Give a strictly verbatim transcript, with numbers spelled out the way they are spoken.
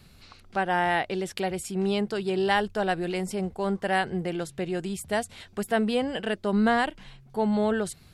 para el esclarecimiento y el alto a la violencia en contra de los periodistas, pues también retomar cómo los